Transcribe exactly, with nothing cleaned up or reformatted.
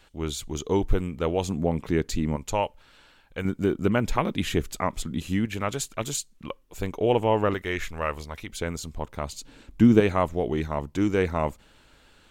was was open. There wasn't one clear team on top. And the the mentality shift's absolutely huge. And I just I just think all of our relegation rivals, and I keep saying this in podcasts, do they have what we have? Do they have